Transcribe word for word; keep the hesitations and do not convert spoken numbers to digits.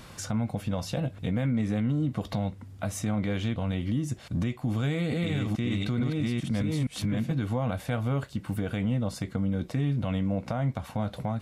extrêmement confidentiel. Et même mes amis, pourtant assez engagés dans l'église, découvraient et étaient étonnés, même, même fait de voir la ferveur qui pouvait régner dans ces communautés, dans les montagnes, parfois à trois